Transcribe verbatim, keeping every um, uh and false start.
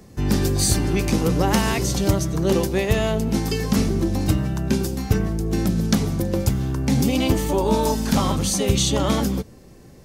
so we can relax just a little bit. Meaningful conversation.